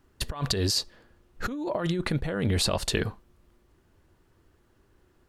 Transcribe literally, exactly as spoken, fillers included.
prompt is, who are you comparing yourself to?